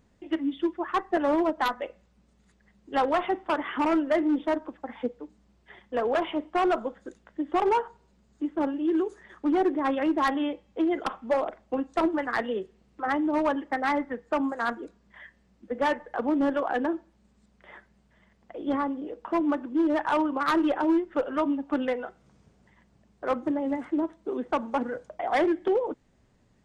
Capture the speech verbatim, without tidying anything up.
يقدر يشوفه حتى لو هو تعبان. لو واحد فرحان لازم يشاركه فرحته. لو واحد طلبه في صلاة يصلي له ويرجع يعيد عليه ايه الاخبار ويطمن عليه، مع ان هو اللي كان عايز يطمن عليه. بجد ابونا لؤى يعني قومة كبيرة قوي وعالية قوي في قلوبنا كلنا. ربنا يناح نفسه ويصبر عيلته.